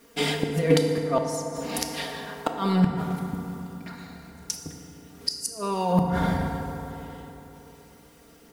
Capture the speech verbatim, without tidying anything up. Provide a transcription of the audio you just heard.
with their girls. Um, so